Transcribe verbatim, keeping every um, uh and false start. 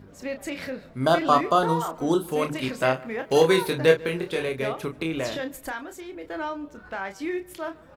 ਮੈਂ ਪਾਪਾ ਨੂੰ school phone ਕੀਤਾ, ਉਹ ਵੀ ਸਿੱਧੇ ਪਿੰਡ ਚਲੇ ਗਏ ਛੁੱਟੀ ਲੈਣ।